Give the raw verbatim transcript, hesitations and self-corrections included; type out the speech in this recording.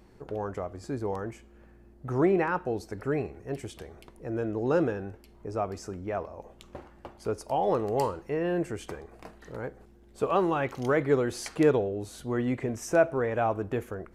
Orange obviously is orange. Green apple's the green, interesting. And then the lemon is obviously yellow. So it's all in one, interesting, all right? So unlike regular Skittles, where you can separate out the different